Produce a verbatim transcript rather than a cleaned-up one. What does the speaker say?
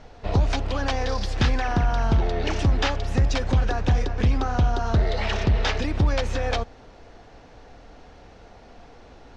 O fut până rup screen-a, niciun top zece coarda ta-i prima. Tripul e zero.